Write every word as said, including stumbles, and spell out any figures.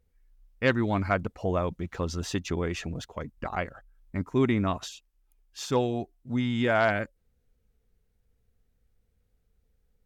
everyone had to pull out because the situation was quite dire, including us. So we, uh,